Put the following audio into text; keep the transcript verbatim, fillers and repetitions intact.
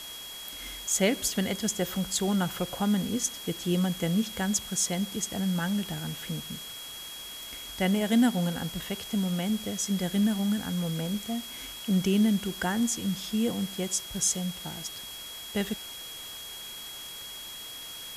Selbst wenn etwas der Funktion nach vollkommen ist, wird jemand, der nicht ganz präsent ist, einen Mangel daran finden. Deine Erinnerungen an perfekte Momente sind Erinnerungen an Momente, in denen du ganz im Hier und Jetzt präsent warst. Perfekt